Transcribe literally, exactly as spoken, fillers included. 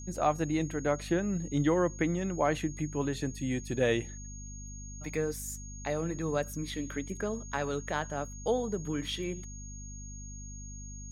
After the introduction, in your opinion, why should people listen to you today? Because I only do what's mission critical. I will cut off all the bullshit.